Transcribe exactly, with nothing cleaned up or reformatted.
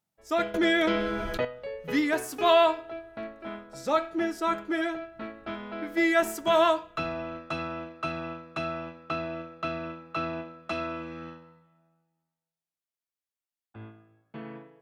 Sagt mir, wie es war. Sagt mir, sagt mir, wie es war.